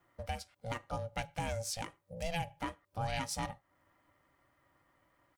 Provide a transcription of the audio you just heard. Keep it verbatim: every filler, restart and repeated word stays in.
La competencia directa puede ser